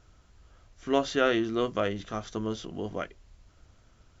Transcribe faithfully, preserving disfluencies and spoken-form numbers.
Floxia is loved by its customers worldwide